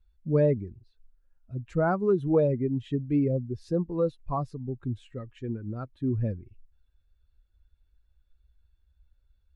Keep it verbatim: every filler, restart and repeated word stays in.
Wagons. A traveler's wagon should be of the simplest possible construction and not too heavy.